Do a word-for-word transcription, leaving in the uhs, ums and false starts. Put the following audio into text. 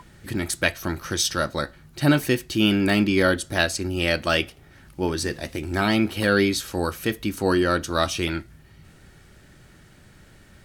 you can expect from Chris Streveler. ten of fifteen, ninety yards passing. He had like, what was it? I think nine carries for fifty-four yards rushing.